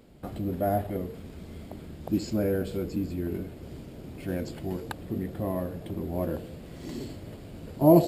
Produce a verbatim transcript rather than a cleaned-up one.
to the back of the Slayer, so it's easier to transport from your car to the water. Also,